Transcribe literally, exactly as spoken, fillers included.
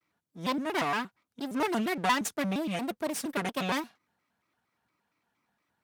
என்னடா இவ்ளோ நல்லா டான்ஸ் பண்ணி எந்த பரிசும் கிடைக்கல?